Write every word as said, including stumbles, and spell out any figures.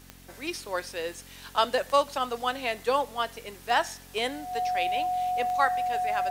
resources um, that folks on the one hand don't want to invest in the training, in part because they have a